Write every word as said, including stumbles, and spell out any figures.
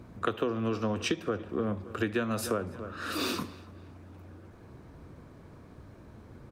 которую нужно учитывать, придя на свадьбу.